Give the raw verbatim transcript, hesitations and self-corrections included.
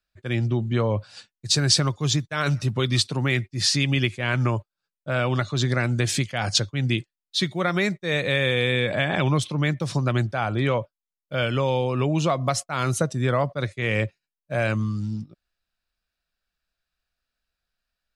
mettere in dubbio che ce ne siano così tanti poi di strumenti simili che hanno eh, una così grande efficacia, quindi sicuramente è, è uno strumento fondamentale. Io eh, lo, lo uso abbastanza, ti dirò, perché ehm,